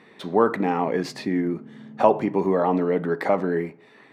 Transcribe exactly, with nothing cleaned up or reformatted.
work now is to help people who are on the road to recovery